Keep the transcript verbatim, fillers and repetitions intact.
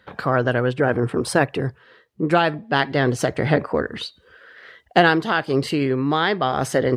car that I was driving from Sector and drive back down to Sector headquarters. And I'm talking to my boss at